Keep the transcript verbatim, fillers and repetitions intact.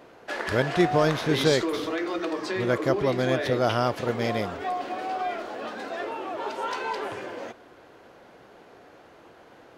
twenty points to six with a couple of minutes of the half remaining.